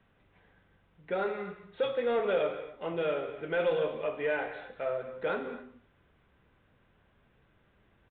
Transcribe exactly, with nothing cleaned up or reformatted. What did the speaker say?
Gun, something on the on the, the metal of, of the axe. Uh, gun?